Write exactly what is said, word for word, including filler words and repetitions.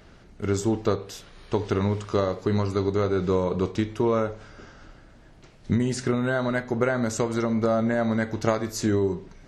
rezultat tog trenutka koji može da ga dovede do, do titule. Mi iskreno nemamo neko breme, s obzirom da nemamo neku tradiciju